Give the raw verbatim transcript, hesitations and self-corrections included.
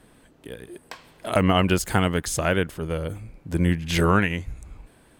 I'm I'm just kind of excited for the the new journey.